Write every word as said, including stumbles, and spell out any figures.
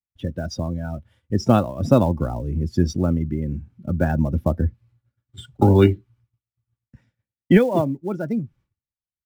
check that song out. It's not it's not all growly. It's just Lemmy being a bad motherfucker. Squirrely. You know, um, what is I think